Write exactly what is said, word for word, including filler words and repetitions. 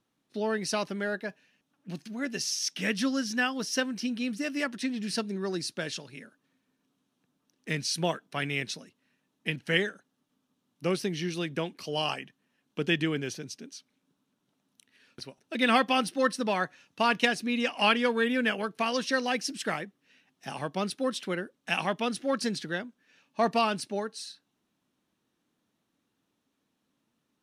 Flooring South America, with where the schedule is now with seventeen games, they have the opportunity to do something really special here. And smart financially. And fair. Those things usually don't collide, but they do in this instance as well. Again, Harp on Sports, the bar, podcast media, audio, radio network. Follow, share, like, subscribe. At Harp on Sports Twitter. At Harp on Sports Instagram. Harp on Sports.